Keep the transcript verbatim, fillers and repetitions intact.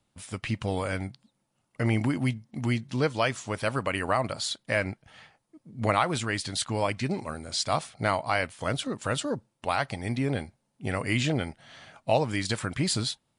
the people. And I mean, we, we, we live life with everybody around us. And when I was raised in school, I didn't learn this stuff. Now I had friends who, friends who were black and Indian and, you know, Asian and all of these different pieces.